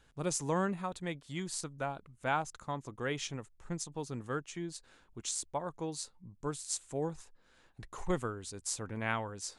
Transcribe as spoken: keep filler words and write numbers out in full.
Let us learn how to make use of that vast conflagration of principles and virtues which sparkles, bursts forth, and quivers at certain hours.